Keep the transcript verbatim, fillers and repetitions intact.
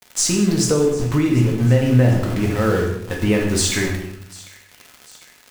It seemed as though the breathing of many men could be heard at the end of the street.